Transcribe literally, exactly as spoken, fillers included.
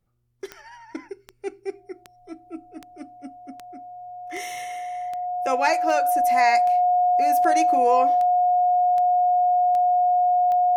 The White Cloaks attack. It was pretty cool.